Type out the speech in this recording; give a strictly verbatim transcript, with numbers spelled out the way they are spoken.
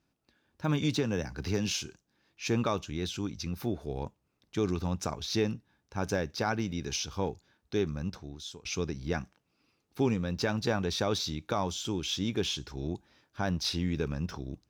他们遇见了两个天使，宣告主耶稣已经复活，就如同早先他在加利利的时候对门徒所说的一样。妇女们将这样的消息告诉十一个使徒和其余的门徒，